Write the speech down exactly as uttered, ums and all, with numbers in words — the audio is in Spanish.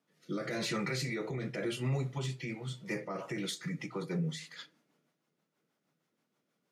La canción recibió comentarios muy positivos de parte de los críticos de música.